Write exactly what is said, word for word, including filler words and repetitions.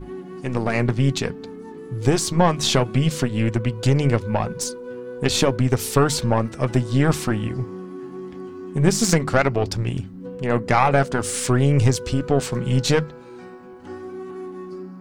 in the land of Egypt. This month shall be for you the beginning of months. It shall be the first month of the year for you. And this is incredible to me. You know, God, after freeing his people from Egypt,